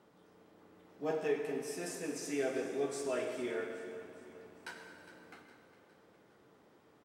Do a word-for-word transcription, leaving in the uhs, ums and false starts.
what the consistency of it looks like here.